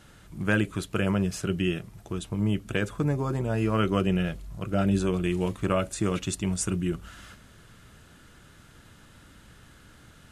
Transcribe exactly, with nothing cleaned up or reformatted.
Veliko spremanje Srbije koje smo mi prethodne godine, a i ove godine organizovali u okviru akcije Očistimo Srbiju.